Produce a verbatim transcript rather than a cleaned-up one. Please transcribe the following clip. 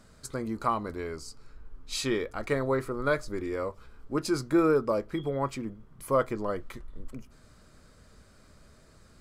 thing you comment is, shit, I can't wait for the next video, which is good. Like, people want you to fucking, like,